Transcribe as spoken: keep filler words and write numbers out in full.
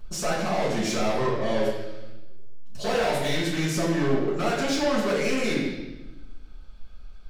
Psychology, Shiver, of playoff games being some of your, not just yours, but any